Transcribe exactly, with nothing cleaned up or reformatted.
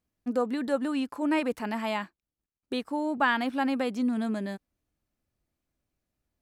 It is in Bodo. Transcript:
डब्लिउ डब्लिउ इखौ नायबाय थानो हाया। बेखौ बानायफ्लानाय बायदि नुनो मोनो।